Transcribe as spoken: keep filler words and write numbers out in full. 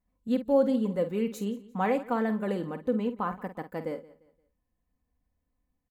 இப்போது இந்த வீழ்ச்சி மழைக்காலங்களில் மட்டுமே பார்க்கத்தக்கது.